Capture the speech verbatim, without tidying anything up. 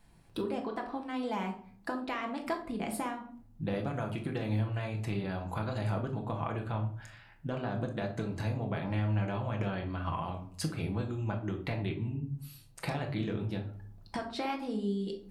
Chủ đề của tập hôm nay là con trai make up thì đã sao? Để bắt đầu cho chủ đề ngày hôm nay thì Khoa có thể hỏi Bích một câu hỏi được không? Đó là Bích đã từng thấy một bạn nam nào đó ngoài đời mà họ xuất hiện với gương mặt được trang điểm khá là kỹ lưỡng chưa? Thật ra thì